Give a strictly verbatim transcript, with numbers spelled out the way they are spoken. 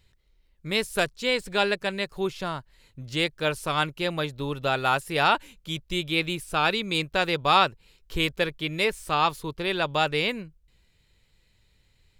में सच्चैं इस गल्ला कन्नै खुश आं जे करसानके मजदूर दल आसेआ कीती गेदी सारी मेह्‌नता दे बाद खेतर किन्ने साफ-सुथरे लब्भा दे न।